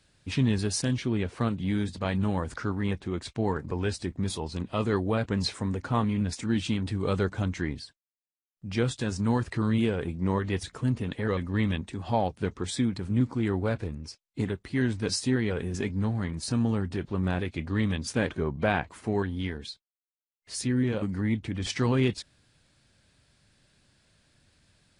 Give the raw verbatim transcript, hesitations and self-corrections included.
is essentially a front used by North Korea to export ballistic missiles and other weapons from the communist regime to other countries. Just as North Korea ignored its Clinton-era agreement to halt the pursuit of nuclear weapons, it appears that Syria is ignoring similar diplomatic agreements that go back four years. Syria agreed to destroy its